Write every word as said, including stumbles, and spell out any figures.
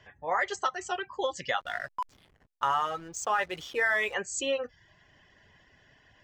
or I just thought they sounded cool together. Um, so I've been hearing and seeing